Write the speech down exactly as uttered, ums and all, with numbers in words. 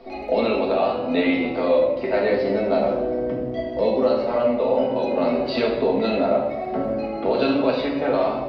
오늘보다 내일이 더 기다려지는 나라, 억울한 사람도 억울한 지역도 없는 나라, 도전과 실패가